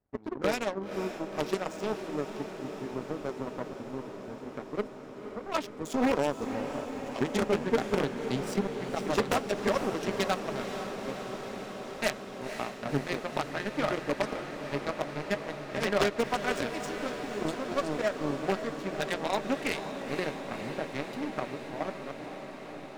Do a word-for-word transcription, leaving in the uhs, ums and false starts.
Não era uma geração que levou mais uma Copa do Mundo em dois mil e quatorze, eu não acho que fosse horrorosa, né? A gente já vai ficar por aqui. Em cima do que está falando. É pior hoje que está falando. É, no campo atrás é pior. No campo atrás é melhor. No campo atrás é tem cinquenta minutos. O outro time da Devolve, ok. Beleza, tá muita gente, tá muito forte.